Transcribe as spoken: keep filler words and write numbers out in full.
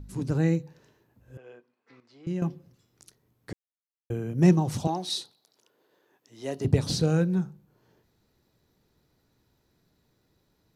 voudrais euh, dire que euh, même en France, il y a des personnes